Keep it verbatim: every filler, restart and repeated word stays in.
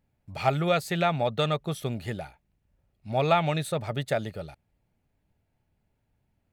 ଭାଲୁ ଆସିଲା ମଦନକୁ ଶୁଙ୍ଘିଲା, ମଲା ମଣିଷ ଭାବି ଚାଲିଗଲା ।